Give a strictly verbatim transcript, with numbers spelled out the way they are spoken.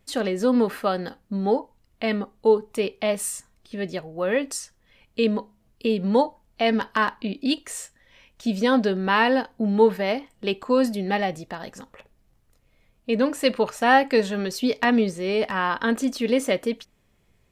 sur les homophones mots, M O T S, qui veut dire words, et, mo, et maux, M A U X, qui vient de mal ou mauvais, les causes d'une maladie par exemple. Et donc c'est pour ça que je me suis amusée à intituler cet épisode